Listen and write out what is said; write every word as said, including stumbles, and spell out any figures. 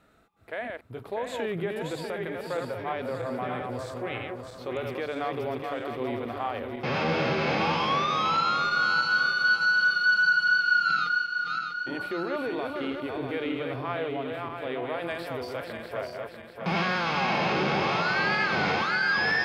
Okay. The closer you get to the second fret, the higher the harmonic will scream. So let's get another one, try to go even higher. If you're really lucky, you can get an even higher one if you play right next to the second fret.